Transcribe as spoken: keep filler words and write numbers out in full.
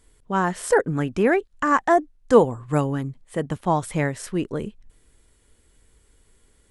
"Why, certainly, dearie. I adore rowing," said the false hare sweetly.